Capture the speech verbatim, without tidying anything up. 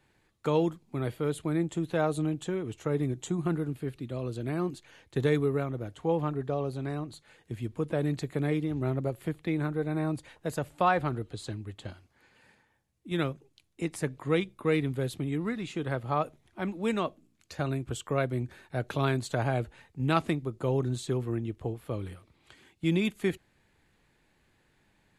Gold, when I first went in two thousand two, it was trading at two hundred fifty dollars an ounce. Today we're around about twelve hundred dollars an ounce. If you put that into Canadian, around about fifteen hundred dollars an ounce, that's a five hundred percent return. You know, it's a great, great investment. You really should have hard, I mean, we're not telling, prescribing our clients to have nothing but gold and silver in your portfolio. You need fifty